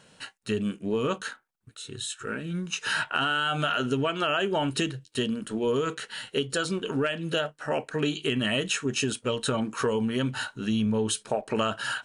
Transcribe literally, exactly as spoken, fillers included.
didn't work, which is strange. Um, the one that I wanted didn't work. It doesn't render properly in Edge, which is built on Chromium, the most popular